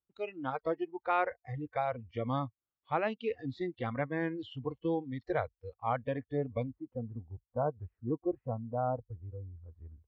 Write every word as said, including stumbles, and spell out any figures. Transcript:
کٔر نا تجربہٕ کار اہلکار جمع، حالانٛکہِ أمۍ سٕنٛدۍ کیمرامین سبرتا مترا تہٕ آرٹ ڈایریکٹر بنسی چندر گپتا دۄشوٕیو کٔر شاندار پذیرٲیی حٲصِل۔